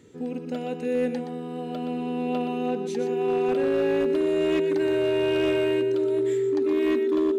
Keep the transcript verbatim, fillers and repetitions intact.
Purtate in aggiare decrete,